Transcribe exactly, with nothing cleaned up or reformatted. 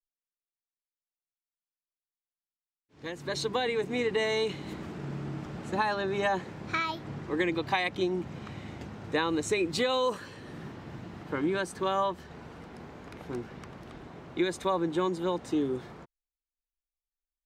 Got a special buddy with me today. Say hi, Olivia. Hi. We're gonna go kayaking down the Saint Joe from U S twelve, from U S twelve in Jonesville to